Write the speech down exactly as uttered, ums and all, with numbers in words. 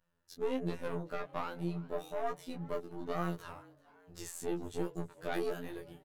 इसमें नहरों का पानी बहुत ही बदबूदार था, जिससे मुझे उबकाई आने लगी।